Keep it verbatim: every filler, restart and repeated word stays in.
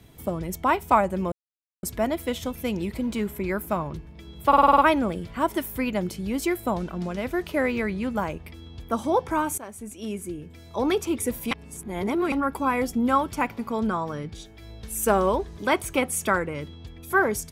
phone is by far the most beneficial thing you can do for your phone. Finally, have the freedom to use your phone on whatever carrier you like. The whole process is easy, only takes a few minutes and requires no technical knowledge. So, let's get started. First,